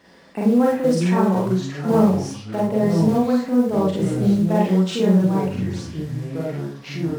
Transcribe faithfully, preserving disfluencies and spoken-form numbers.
Anyone who has traveled knows that there is no one who indulges in better cheer than life.